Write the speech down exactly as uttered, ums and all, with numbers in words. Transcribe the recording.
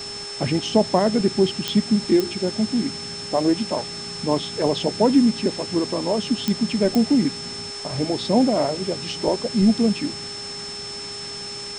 A gente só paga depois que o ciclo inteiro tiver concluído. Está no edital. Nós, ela só pode emitir a fatura para nós se o ciclo tiver concluído. A remoção da árvore, a destoca e o plantio.